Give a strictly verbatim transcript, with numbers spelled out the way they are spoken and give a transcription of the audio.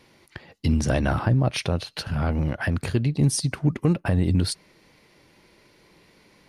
In seiner Heimatstadt tragen ein Kreditinstitut und eine Industrie